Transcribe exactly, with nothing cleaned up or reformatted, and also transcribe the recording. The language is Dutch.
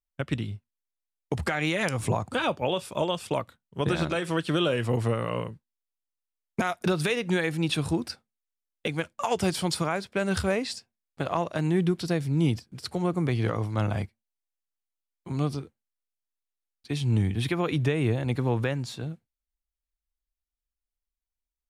Heb je die? Op carrièrevlak? Ja, op alle, alle vlak. Wat ja. is het leven wat je wil leven? Over? Nou, dat weet ik nu even niet zo goed. Ik ben altijd van het vooruitplannen geweest. Met al, en nu doe ik dat even niet. Dat komt ook een beetje door over mijn lijk. Omdat het... Het is nu. Dus ik heb wel ideeën en ik heb wel wensen.